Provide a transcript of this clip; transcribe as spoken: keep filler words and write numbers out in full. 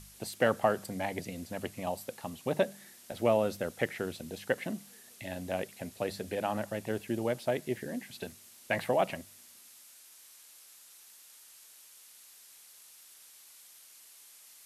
the spare parts and magazines and everything else that comes with it, as well as their pictures and description. And uh, you can place a bid on it right there through the website if you're interested. Thanks for watching.